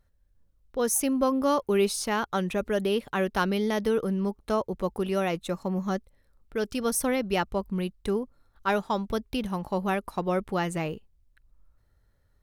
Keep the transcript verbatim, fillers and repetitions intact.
পশ্চিম বংগ, ওড়িশা, অন্ধ্ৰ প্ৰদেশ আৰু তামিলনাডুৰ উন্মুক্ত উপকূলীয় ৰাজ্যসমূহত প্ৰতি বছৰে ব্যাপক মৃত্যু আৰু সম্পত্তি ধ্বংস হোৱাৰ খবৰ পোৱা যায়।